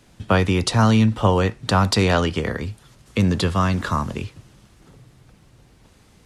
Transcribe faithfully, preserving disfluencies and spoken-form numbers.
by the Italian poet Dante Alighieri in the Divine Comedy.